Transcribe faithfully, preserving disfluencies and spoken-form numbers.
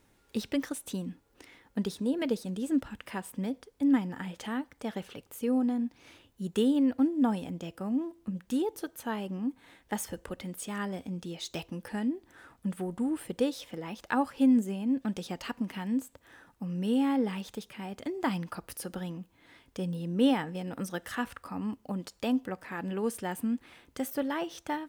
Ich bin Christine und ich nehme dich in diesem Podcast mit in meinen Alltag der Reflexionen, Ideen und Neuentdeckungen, um dir zu zeigen, was für Potenziale in dir stecken können und wo du für dich vielleicht auch hinsehen und dich ertappen kannst, um mehr Leichtigkeit in deinen Kopf zu bringen. Denn je mehr wir in unsere Kraft kommen und Denkblockaden loslassen, desto leichter